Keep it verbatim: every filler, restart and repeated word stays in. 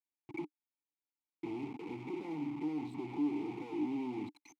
Est-ce que tu as un plan de secours au cas où